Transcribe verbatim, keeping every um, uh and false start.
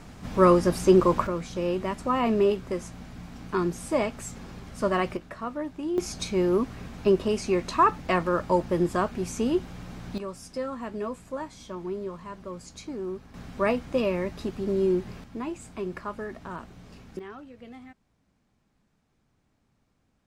rows of single crochet. That's why I made this um, six, so that I could cover these two in case your top ever opens up. You see, you'll still have no flesh showing. You'll have those two right there keeping you nice and covered up. Now you're gonna have